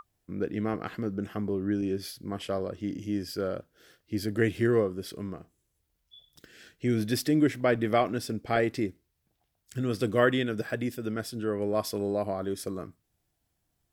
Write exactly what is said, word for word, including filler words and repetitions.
that Imam Ahmad bin Hanbal really is, mashallah, he, he's, uh, he's a great hero of this ummah. He was distinguished by devoutness and piety, and was the guardian of the hadith of the Messenger of Allah sallallahu alaihi wasallam.